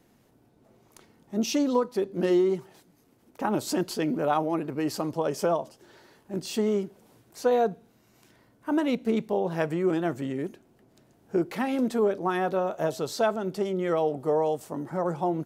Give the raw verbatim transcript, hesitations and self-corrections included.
And she looked at me, kind of sensing that I wanted to be someplace else. And she said, "How many people have you interviewed who came to Atlanta as a seventeen-year-old girl from her hometown